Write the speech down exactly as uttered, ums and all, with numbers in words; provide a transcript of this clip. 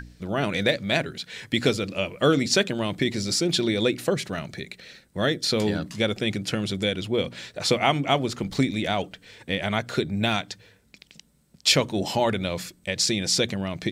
round, and that matters because an early second round pick is essentially a late first round pick, right? So yeah. you got to think in terms of that as well. So I'm, I was completely out, and I could not chuckle hard enough at seeing a second round pick